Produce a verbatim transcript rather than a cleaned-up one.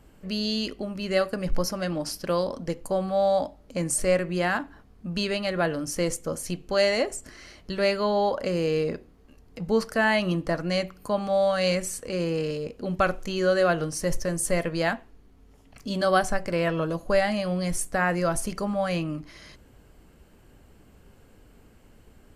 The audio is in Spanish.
Vi un video que mi esposo me mostró de cómo en Serbia viven el baloncesto. Si puedes, luego eh, busca en internet cómo es eh, un partido de baloncesto en Serbia y no vas a creerlo. Lo juegan en un estadio, así como en...